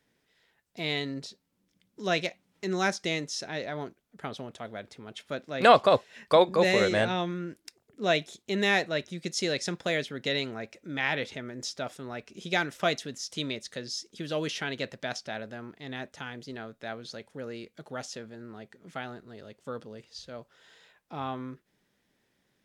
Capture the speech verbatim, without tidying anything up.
And like in The Last Dance, I, I won't I promise I won't talk about it too much, but like no, go go go they, for it, man. Um, like in that, like you could see like some players were getting like mad at him and stuff, and like he got in fights with his teammates because he was always trying to get the best out of them, and at times, you know, that was like really aggressive and like violently, like verbally. So, um,